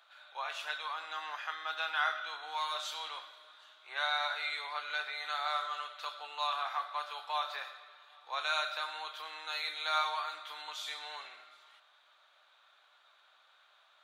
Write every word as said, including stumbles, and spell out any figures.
وأشهد أن محمدًا عبده ورسوله يا أيها الذين آمنوا اتقوا الله حق تقاته ولا تموتن إلا وأنتم مسلمون